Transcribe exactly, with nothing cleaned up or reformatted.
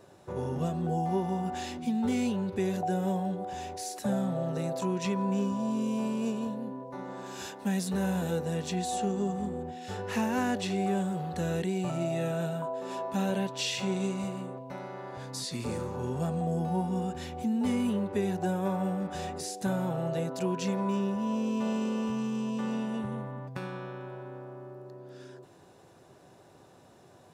O amor e nem perdão estão dentro de mim, mas nada disso adiantaria para ti. Se o amor e nem perdão estão dentro de mim,